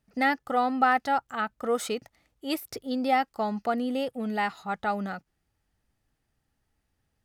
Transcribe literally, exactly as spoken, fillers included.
घटनाक्रमबाट आक्रोशित, east India कम्पनीले उनलाई हटाउन।